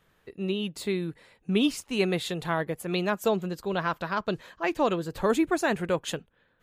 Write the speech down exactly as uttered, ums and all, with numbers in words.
need to meet the emission targets, I mean, that's something that's going to have to happen. I thought it was a thirty percent reduction.